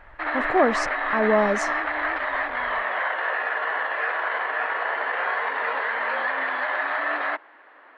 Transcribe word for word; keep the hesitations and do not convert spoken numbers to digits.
Of course, I was.